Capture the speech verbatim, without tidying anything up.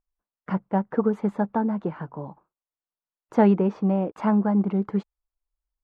각각 그곳에서 떠나게 하고 저희 대신에 장관들을 두시